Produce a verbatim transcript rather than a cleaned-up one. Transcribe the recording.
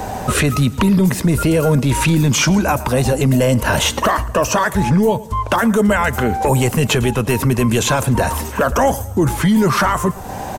für die Bildungsmisere und die vielen Schulabbrecher im Land hast. Ja, da sag ich nur, danke Merkel. Oh, jetzt nicht schon wieder das mit dem Wir schaffen das. Ja doch, und viele schaffen